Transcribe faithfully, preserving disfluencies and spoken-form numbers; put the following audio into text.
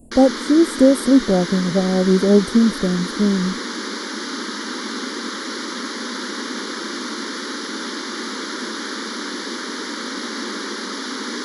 But she was still sleepwalking with all these old tombstones dreams.